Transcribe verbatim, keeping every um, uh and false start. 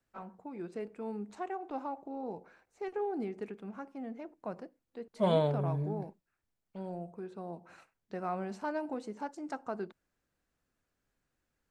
않고 요새 좀 촬영도 하고 새로운 일들을 좀 하기는 해봤거든? 근데 어, 재밌더라고. 어, 그래서 내가 아무래도 사는 곳이 사진 작가들도